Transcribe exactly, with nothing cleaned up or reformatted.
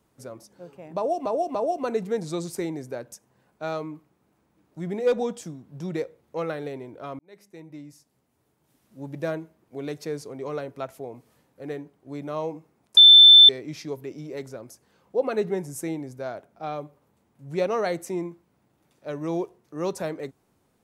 exams. Okay. But what my, what my what management is also saying is that um, we've been able to do the online learning. Um, next ten days will be done with lectures on the online platform, and then we now the issue of the e-exams. What management is saying is that um, we are not writing a real real-time exam.